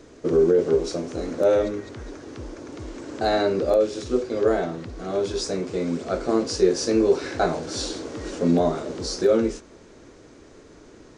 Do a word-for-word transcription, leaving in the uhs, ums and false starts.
over a river or something. Um, and I was just looking around and I was just thinking, I can't see a single house for miles. The only th